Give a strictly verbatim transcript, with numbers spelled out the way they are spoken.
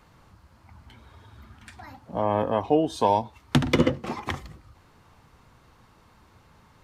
uh, a hole saw.